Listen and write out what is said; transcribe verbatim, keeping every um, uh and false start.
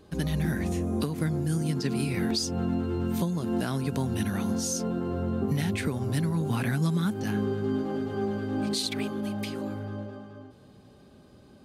than an Earth over millions of years, full of valuable minerals. Natural mineral water La Mata. Extremely pure.